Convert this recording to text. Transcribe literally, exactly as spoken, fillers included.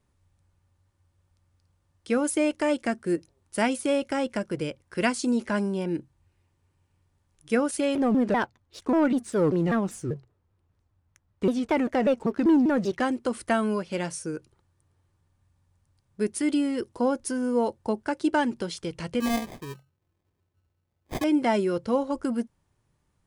行政改革、財政改革で暮らしに還元。行政の無駄、非効率を見直す。デジタル化で国民の時間と負担を減らす。物流・交通を国家基盤として立て直す。仙台を東北部